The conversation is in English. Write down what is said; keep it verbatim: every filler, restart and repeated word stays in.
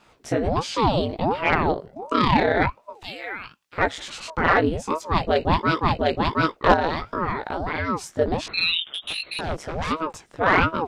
to the machine and how their bodies like like like like like uh allows the machine to thrive.